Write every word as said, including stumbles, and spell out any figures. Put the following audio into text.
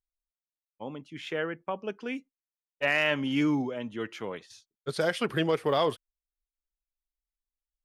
The moment you share it publicly, damn you and your choice. That's actually pretty much what I was